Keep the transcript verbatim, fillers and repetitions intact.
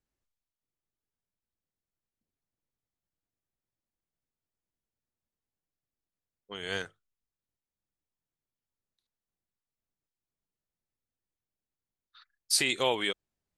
Muy bien. Sí, obvio.